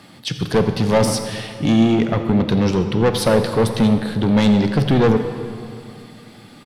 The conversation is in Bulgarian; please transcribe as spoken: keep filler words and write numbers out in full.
че подкрепят и вас и ако имате нужда от уебсайт, хостинг, домейн или какъвто и да